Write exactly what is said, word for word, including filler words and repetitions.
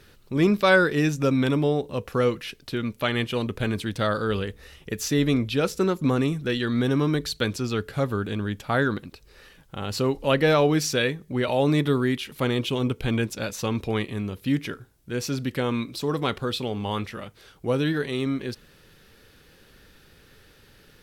LeanFire is the minimal approach to financial independence retire early. It's saving just enough money that your minimum expenses are covered in retirement. Uh, so like I always say, we all need to reach financial independence at some point in the future. This has become sort of my personal mantra. Whether your aim is